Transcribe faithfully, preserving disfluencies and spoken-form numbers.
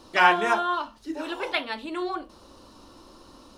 การเนี้ยอุ้ยแล้วไปแต่งงานที่นู่น